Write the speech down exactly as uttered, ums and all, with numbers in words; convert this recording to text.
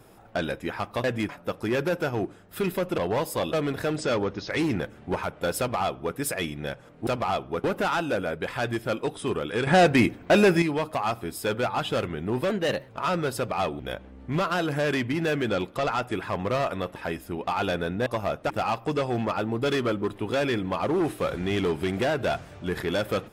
التي حقق تحت قيادته في الفترة واصل من خمسة وتسعين وحتى سبعة وتسعين وتعلل بحادث الأقصر الإرهابي الذي وقع في السابع عشر من نوفمبر عام سبعة مع الهاربين من القلعة الحمراء، حيث أعلن الناقة تعاقدهم مع المدرب البرتغالي المعروف نيلو فينغادا لخلافة